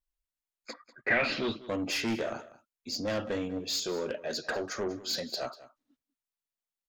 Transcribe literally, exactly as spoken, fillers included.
The castle of Bonchida is now being restored as a cultural centre.